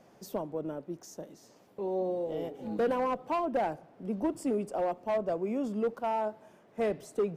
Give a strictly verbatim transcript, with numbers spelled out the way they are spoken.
This one, but now big size. Oh. Uh, mm. Then our powder, the good thing with our powder, we use local herbs to